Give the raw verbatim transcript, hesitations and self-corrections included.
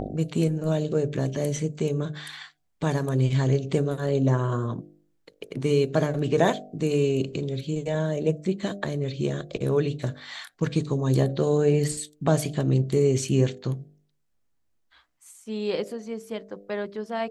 metiendo algo de plata a ese tema para manejar el tema de la, de, para migrar de energía eléctrica a energía eólica, porque como allá todo es básicamente desierto. Sí, eso sí es cierto, pero yo sabe